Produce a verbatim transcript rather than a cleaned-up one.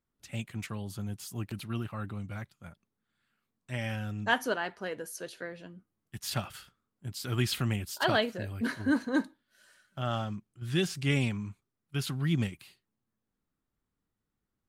tank controls, and it's like it's really hard going back to that. And that's what I played the Switch version. It's tough. It's at least for me. It's tough. I liked it. Like, um, this game, this remake,